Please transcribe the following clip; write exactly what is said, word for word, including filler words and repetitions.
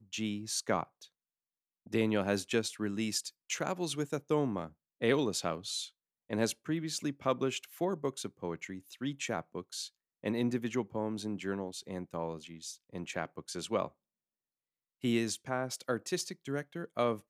G. Scott. Daniel has just released Travels with Athoma, Aeolus House, and has previously published four books of poetry, three chapbooks, and individual poems in journals, anthologies, and chapbooks as well. He is past artistic director of